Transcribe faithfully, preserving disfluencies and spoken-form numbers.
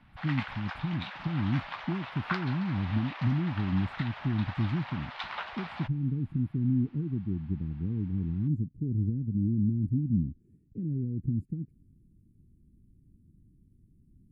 Three Titanic cranes work for four hours manoeuvring the structure into position. It's the foundation for a new overbridge above railway lines at Porters Avenue in Mount Eden. N A L Construction